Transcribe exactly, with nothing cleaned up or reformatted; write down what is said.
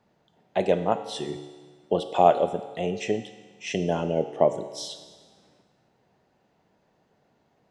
Agematsu was part of an ancient Shinano province.